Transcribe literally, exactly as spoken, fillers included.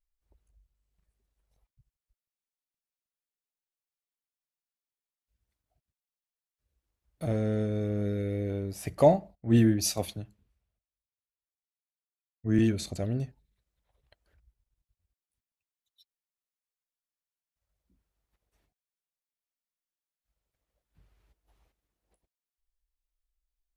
Euh, c'est quand? Oui, oui, oui, ce sera fini. Oui, ce sera terminé.